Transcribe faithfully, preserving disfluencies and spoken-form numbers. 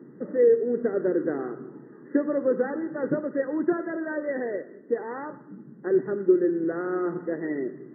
सबसे ऊंचा दर्जा, शुक्रगुजारी का सबसे ऊंचा दर्जा यह है कि आप अल्हम्दुलिल्लाह कहें।